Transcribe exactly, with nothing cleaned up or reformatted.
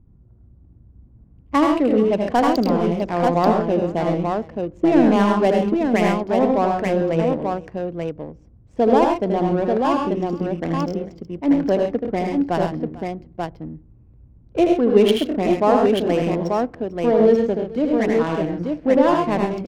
After we have customized our barcode settings, we are now ready to print our barcode labels. Select the number of copies to be printed and click the print button. If we wish to print barcode labels for a list of different items without having